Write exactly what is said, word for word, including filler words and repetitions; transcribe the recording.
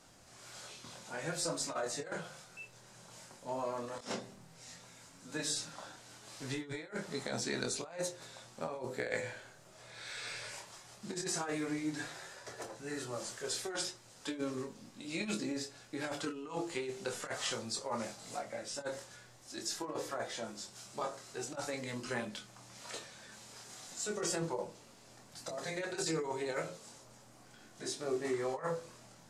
I have some slides here on this view here. You can see the slides. Okay, this is how you read these ones, because first to use these you have to locate the fractions on it. Like I said, it's full of fractions, but there's nothing in print. Super simple. Starting at the zero here, this will be your